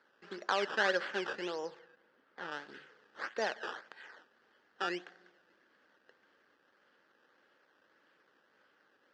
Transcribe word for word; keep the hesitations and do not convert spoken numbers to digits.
the outside of functional um, steps. Um,